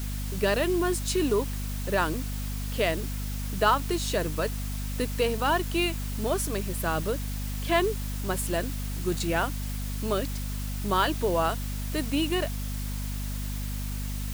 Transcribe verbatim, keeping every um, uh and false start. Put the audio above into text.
گَرَن منٛز چھِ لوٗکھ رنٛگ، کھٮ۪ن، دعوتٕچ شربت تہٕ تہوار کہِ موسمہٕ حسابہٕ کھٮ۪ن مثلاً گجیا، مٔٹھؠ، مالپوا تہٕ دیگر۔